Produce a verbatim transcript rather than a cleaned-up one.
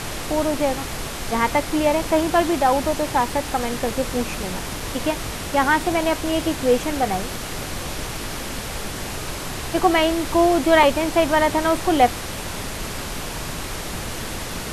Four हो जाएगा। जहाँ तक क्लियर है? कहीं पर भी डाउट हो तो साथ साथ कमेंट करके पूछ लेना, ठीक है। यहाँ से मैंने अपनी एक इक्वेशन बनाई। देखो मैं इनको जो राइट हैंड साइड वाला था ना उसको लेफ्ट